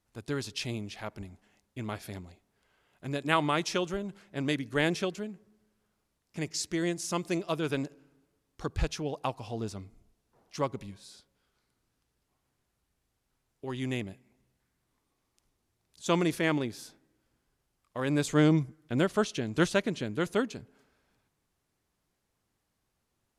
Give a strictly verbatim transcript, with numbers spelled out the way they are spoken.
that there is a change happening in my family. And that now my children and maybe grandchildren can experience something other than perpetual alcoholism, drug abuse, or you name it. So many families are in this room, and they're first gen, they're second gen, they're third gen.